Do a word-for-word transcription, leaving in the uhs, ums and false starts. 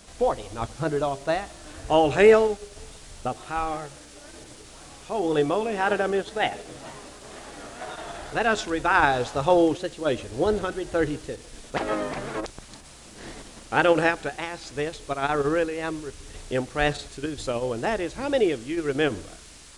forty. Knock a hundred off that. All hail the power. Holy moly, how did I miss that? Let us revise the whole situation. one hundred thirty-two. I don't have to ask this, but I really am impressed to do so, and that is, how many of you remember